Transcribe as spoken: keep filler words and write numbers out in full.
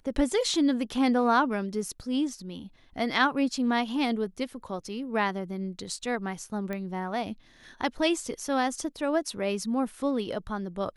The position of the candelabrum displeased me, and outreaching my hand with difficulty, rather than disturb my slumbering valet, I placed it so as to throw its rays more fully upon the book.